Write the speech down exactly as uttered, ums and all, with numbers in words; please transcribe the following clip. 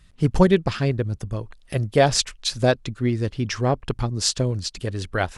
He pointed behind him at the boat and gasped to that degree that he dropped upon the stones to get his breath.